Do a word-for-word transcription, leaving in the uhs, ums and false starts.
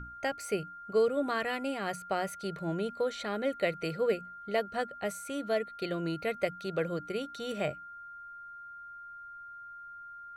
तब से, गोरुमारा ने आसपास की भूमि को शामिल करते हुए लगभग अस्सी वर्ग किलोमीटर तक की बढ़ोतरी की है।